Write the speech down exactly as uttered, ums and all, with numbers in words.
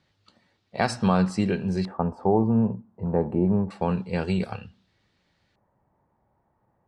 Erstmals siedelten sich Franzosen in der Gegend von Airy an.